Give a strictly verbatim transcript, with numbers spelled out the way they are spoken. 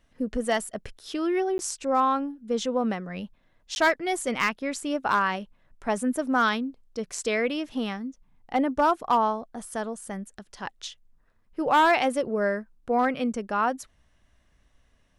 who possess a peculiarly strong visual memory, sharpness and accuracy of eye, presence of mind, dexterity of hand, and above all, a subtle sense of touch, who are, as it were, born into God's